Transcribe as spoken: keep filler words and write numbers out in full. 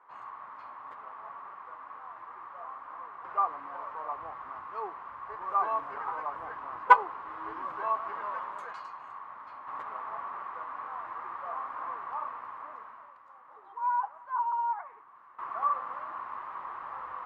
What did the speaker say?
Dollar, man, that's all I want, man. No. fifty dollars, man, that's all I want, man. No. fifty dollars.